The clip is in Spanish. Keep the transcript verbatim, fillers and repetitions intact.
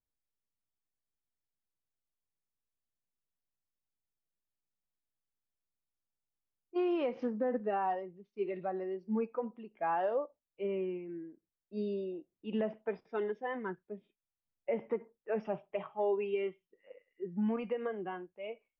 Sí, eso es verdad, es decir, el ballet es muy complicado em, y, y las personas además, pues, este, o sea, este hobby es, es muy demandante